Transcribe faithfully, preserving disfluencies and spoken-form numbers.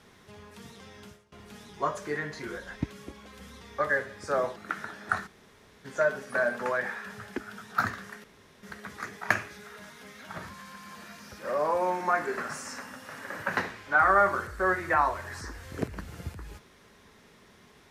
let's get into it. Okay, so inside this bad boy. Oh my goodness. Now remember, thirty dollars.